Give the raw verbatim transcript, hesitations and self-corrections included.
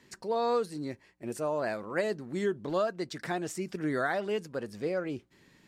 It's closed, and you and it's all that red, weird blood that you kind of see through your eyelids, but it's very,